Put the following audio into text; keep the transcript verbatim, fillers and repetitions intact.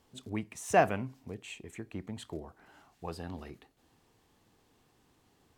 Week seven, which, if you're keeping score, was in late